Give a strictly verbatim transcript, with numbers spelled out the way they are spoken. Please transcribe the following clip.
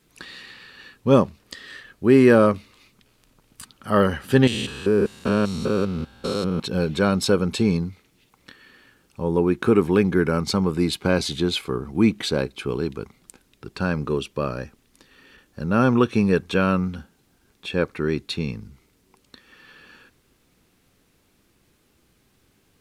Well, we uh, are finished uh, uh, John seventeen, although we could have lingered on some of these passages for weeks, actually, but the time goes by. And now I'm looking at John chapter eighteen.